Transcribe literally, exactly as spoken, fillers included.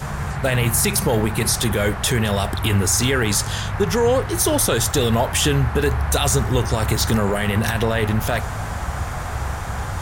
They need six more wickets to go two nil up in the series. The draw is also still an option, but it doesn't look like it's going to rain in Adelaide. In fact,